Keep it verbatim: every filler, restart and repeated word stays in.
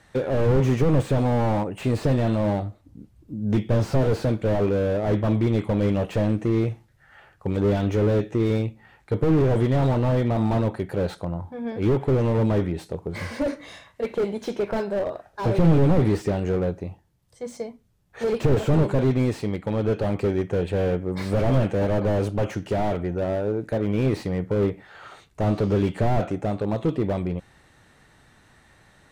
Oggigiorno siamo, ci insegnano di pensare sempre al, ai bambini come innocenti, come dei angioletti, che poi li roviniamo noi man mano che crescono. Mm-hmm. Io quello non l'ho mai visto così. Perché dici che quando... Perché hai... non li ho mai visti angioletti. Sì, sì. Cioè, sono carinissimi, come ho detto anche di te, cioè, veramente era da sbaciucchiarvi, da carinissimi, poi tanto delicati, tanto, ma tutti i bambini.